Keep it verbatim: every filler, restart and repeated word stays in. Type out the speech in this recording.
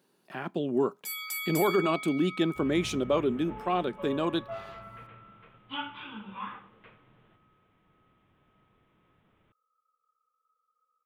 Apple worked. In order not to leak information about a new product, they noted,